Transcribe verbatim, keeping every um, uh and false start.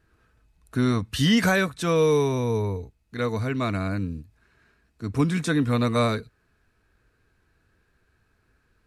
그 비가역적이라고 할 만한 그 본질적인 변화가